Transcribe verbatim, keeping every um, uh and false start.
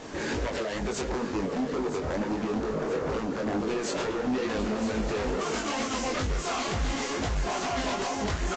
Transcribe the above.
para que la gente se concientice de lo que estamos viviendo en San Andrés, Colombia y en el mundo entero.